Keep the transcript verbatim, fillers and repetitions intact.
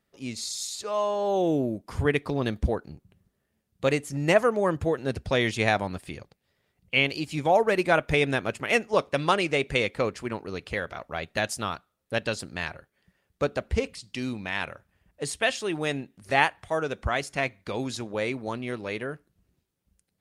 is so critical and important, but it's never more important than the players you have on the field. And if you've already got to pay them that much money, and look, the money they pay a coach, we don't really care about, right? That's not, that doesn't matter. But the picks do matter, especially when that part of the price tag goes away one year later.